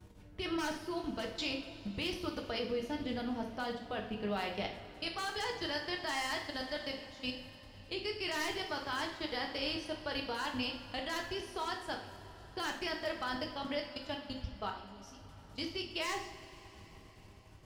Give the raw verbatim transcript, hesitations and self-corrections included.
ਕਿ ਮਾਸੂਮ ਬੱਚੇ ਬੇਸੁੱਧ ਪਏ ਹੋਏ ਸਨ ਜਿਨ੍ਹਾਂ ਨੂੰ ਹਸਪਤਾਲ 'ਚ ਭਰਤੀ ਕਰਵਾਇਆ ਗਿਆ। ਇਹ ਮਾਮਲਾ ਜਲੰਧਰ ਦਾ ਹੈ। ਜਲੰਧਰ ਦੇ ਵਿੱਚ ਇੱਕ ਕਿਰਾਏ ਦੇ ਮਕਾਨ 'ਚ ਰਹਿੰਦੇ ਇਸ ਪਰਿਵਾਰ ਨੇ ਰਾਤੀ ਸੌਣ ਸਮੇਂ ਘਰ ਦੇ ਅੰਦਰ ਬੰਦ ਕਮਰੇ ਵਿੱਚ ਅੰਗੀਠੀ ਪਾਈ ਹੋਈ ਸੀ, ਜਿਸ ਦੀ ਗੈਸ